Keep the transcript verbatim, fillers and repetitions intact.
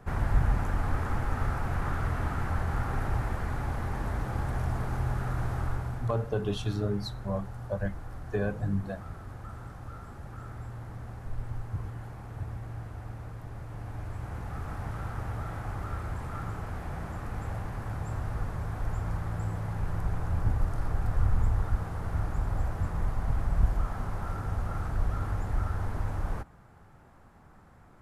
But the decisions were correct there and then.